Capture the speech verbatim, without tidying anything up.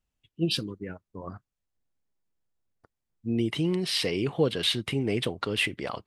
听什么比较多？你听谁或者是听哪种歌曲比较